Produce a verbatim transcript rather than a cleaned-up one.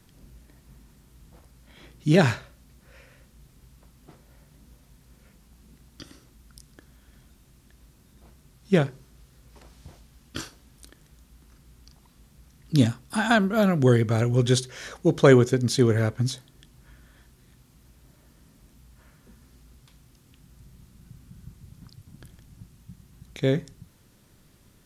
Ja. Yeah. Yeah, I, I'm, I don't worry about it. We'll just, we'll play with it and see what happens. Okay.